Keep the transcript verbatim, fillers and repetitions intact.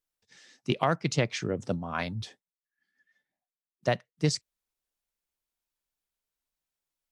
the architecture of the mind, that this